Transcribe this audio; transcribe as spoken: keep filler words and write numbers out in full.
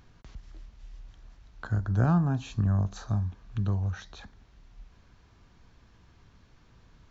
когда начнется дождь